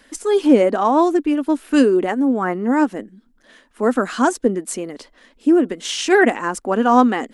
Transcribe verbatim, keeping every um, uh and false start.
Nicely hid all the beautiful food and the wine in her oven, for if her husband had seen it, he would have been sure to ask what it all meant.